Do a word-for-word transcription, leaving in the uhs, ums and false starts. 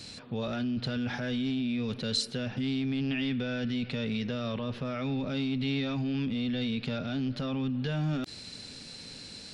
وأنت الحيي تستحي من عبادك إذا رفعوا أيديهم إليك أن تردها